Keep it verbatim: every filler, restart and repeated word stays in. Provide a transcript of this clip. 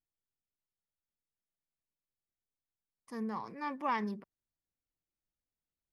真的哦，那不然你